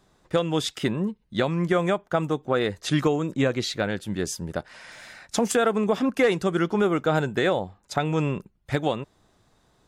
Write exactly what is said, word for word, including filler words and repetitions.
변모시킨 염경엽 감독과의 즐거운 이야기 시간을 준비했습니다. 청취자 여러분과 함께 인터뷰를 꾸며볼까 하는데요. 장문 백 원,